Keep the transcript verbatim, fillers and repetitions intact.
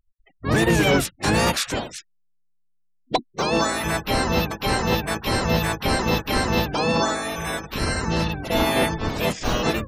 Videos and extras.